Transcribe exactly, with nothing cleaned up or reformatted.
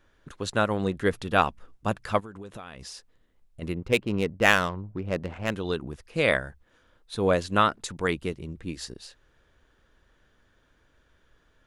It was not only drifted up, but covered with ice, and in taking it down we had to handle it with care, so as not to break it in pieces.